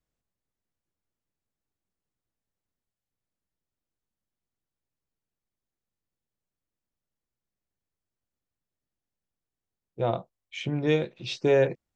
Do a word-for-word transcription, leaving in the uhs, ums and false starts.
Ya şimdi işte